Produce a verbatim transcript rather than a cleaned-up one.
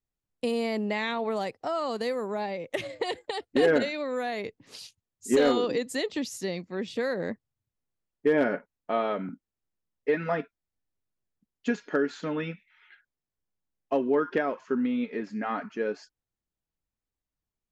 And now we're like, oh, they were right. Yeah. They were right. So yeah. It's interesting for sure. Yeah. Um, and like, just personally, a workout for me is not just